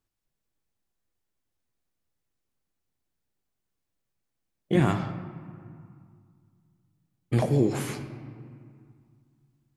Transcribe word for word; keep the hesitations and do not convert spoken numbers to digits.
Ja, ein Ruf.